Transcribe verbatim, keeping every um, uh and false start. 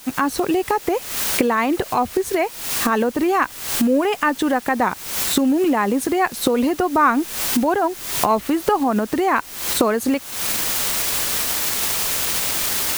ᱟᱥᱚᱜ ᱞᱮᱠᱟᱛᱮ client office ᱨᱮ ᱦᱟᱞᱚᱛ ᱨᱮᱭᱟᱜ ᱢᱳᱲᱮ ᱟᱹᱪᱩᱨ ᱟᱠᱟᱫᱟ ᱾ ᱥᱩᱢᱩᱝ ᱞᱟᱹᱞᱤᱥ ᱨᱮᱭᱟᱜ ᱥᱚᱞᱦᱮ ᱫᱚ ᱵᱟᱝ, ᱵᱚᱨᱚᱝ ᱚᱯᱷᱤᱥ ᱫᱚ ᱦᱚᱱᱚᱛ ᱨᱮᱭᱟᱜ ᱥᱚᱨᱮᱥ ᱞᱮᱠᱟ